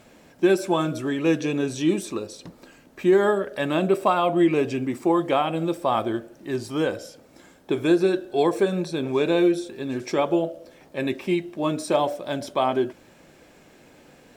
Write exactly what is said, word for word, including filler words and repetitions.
This one's religion is useless. Pure and undefiled religion before God and the Father is this: to visit orphans and widows in their trouble and to keep oneself unspotted.